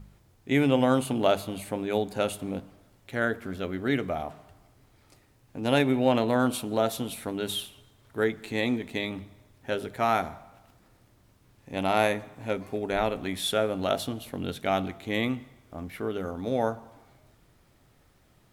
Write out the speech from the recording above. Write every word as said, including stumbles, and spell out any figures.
even to learn some lessons from the Old Testament characters that we read about. And tonight we want to learn some lessons from this great king, the King Hezekiah. And I have pulled out at least seven lessons from this godly king. I'm sure there are more.